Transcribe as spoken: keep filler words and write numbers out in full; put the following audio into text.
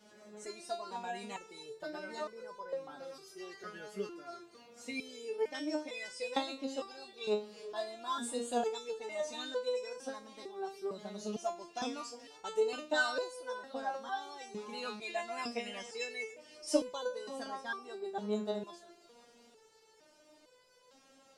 Seguido con la Marina Artista, también vino por el mar. Cambio de flota. Sí, recambios generacionales que yo creo que además ese recambio generacional no tiene que ver solamente con la flota. Nosotros apostamos a tener cada vez una mejor armada y creo que las nuevas generaciones son parte de ese recambio que también tenemos.